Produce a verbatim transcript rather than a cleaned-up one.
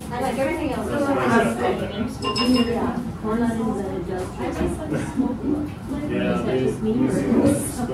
I like everything else. Yeah. Yeah.